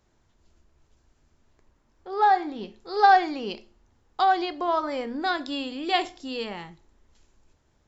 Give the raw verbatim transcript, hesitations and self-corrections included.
lolly lolly олиболы ноги легкие